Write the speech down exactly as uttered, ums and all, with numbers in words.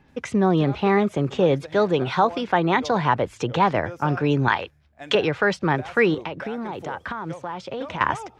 six million parents and kids building healthy financial habits together on Greenlight. Get your first month free at greenlight dot com slash A cast.